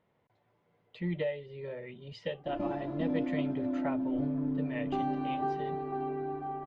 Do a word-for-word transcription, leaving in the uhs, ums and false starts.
Two days ago you said that I had never dreamed of travel, the merchant answered.